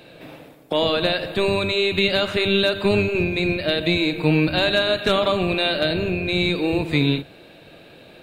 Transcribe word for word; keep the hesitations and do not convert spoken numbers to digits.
قال ائتوني بأخ لكم من أبيكم ألا ترون أني أوفي